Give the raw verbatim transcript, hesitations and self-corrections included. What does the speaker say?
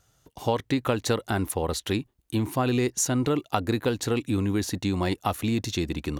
Horticulture and forestry, ഇംഫാലിലെ central agricultural യൂണിവേഴ്സിറ്റിയുമായി affiliate ചെയ്തിരിക്കുന്നു.